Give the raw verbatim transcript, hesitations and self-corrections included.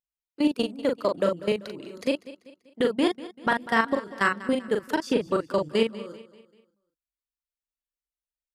uy tín được cộng đồng game thủ yêu thích. Được biết, bán cá M tám Win được phát triển bởi cổng game